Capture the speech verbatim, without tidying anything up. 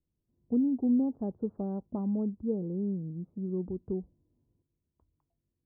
onígun mẹ́ta tún fara pa mọ́ díẹ̀ lẹ́yìn ìrísí roboto